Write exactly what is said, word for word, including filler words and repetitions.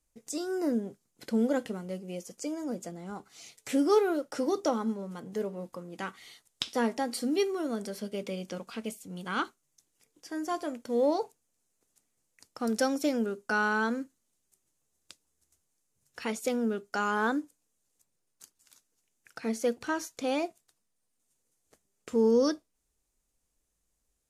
찍는, 동그랗게 만들기 위해서 찍는 거 있잖아요. 그거를, 그것도 한번 만들어 볼 겁니다. 자, 일단 준비물 먼저 소개해 드리도록 하겠습니다. 천사점토, 검정색 물감, 갈색 물감, 갈색 파스텔, 붓,